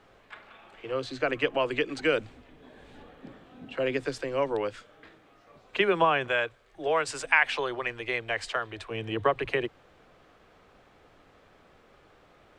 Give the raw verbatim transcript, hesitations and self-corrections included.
He knows he's got to get while the getting's good. Try to get this thing over with. Keep in mind that Lawrence is actually winning the game next turn between the Abrupt Decay